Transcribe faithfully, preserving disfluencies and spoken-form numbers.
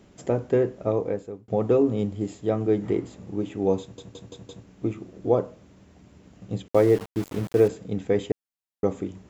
started out as a model in his younger days, which was which what inspired his interest in fashion photography.